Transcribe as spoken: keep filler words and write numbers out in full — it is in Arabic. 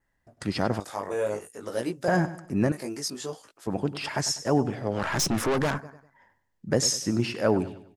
مش عارف اتحرك. ياه. الغريب بقى ان انا كان جسمي سخن، فما كنتش حاسس قوي بالحوار، حاسس ان في وجع بس مش قوي.